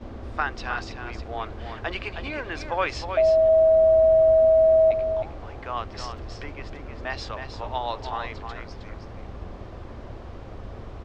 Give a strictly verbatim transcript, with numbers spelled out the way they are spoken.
Fantastic, we won. And you can hear in his voice, oh my god, this is the biggest mess up of all time.